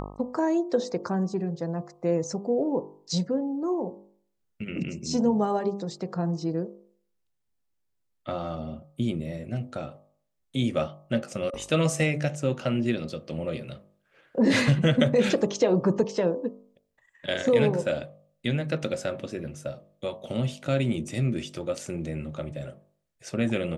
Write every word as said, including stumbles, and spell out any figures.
都会として感じるんじゃなくて、そこを自分の血の周りとして感じる。ああ、いいね。なんか、いいわ。なんかその人の生活を感じるのちょっとおもろいよな。ちょっと来ちゃう、グッと来ちゃう。いやなんかさ、夜中とか散歩しててもさ、うわこの光に全部人が住んでんのかみたいな。それぞれの